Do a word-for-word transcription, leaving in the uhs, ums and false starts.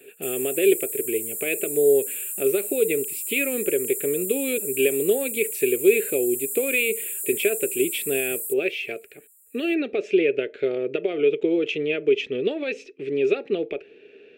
модели потребления. Поэтому заходим, тестируем, прям рекомендую. Для многих целевых аудиторий Тенчат отличная площадка. Ну и напоследок добавлю такую очень необычную новость. Внезапно у под...